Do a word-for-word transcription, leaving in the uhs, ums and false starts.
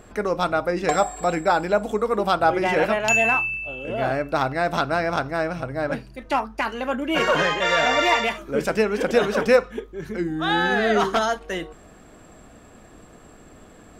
กระโดดผ่านด่านไปเฉยครับมาถึงด่านนี้แล้วพวกคุณต้องกระโดดผ่านด่านไปเฉยครับได้แล้วได้แล้วเออไงผ่านง่ายผ่านง่ายผ่านง่ายผ่านง่ายไหมกระจอกจัดเลยมาดูดิแล้วเนี่ยเดี๋ยวเลยชัดเทพเลยชัดเทพเลยชัดเทพเออติด